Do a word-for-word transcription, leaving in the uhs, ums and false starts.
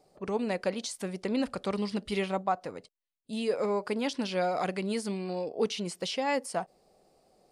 огромное количество витаминов, которые нужно перерабатывать. И, конечно же, организм очень истощается.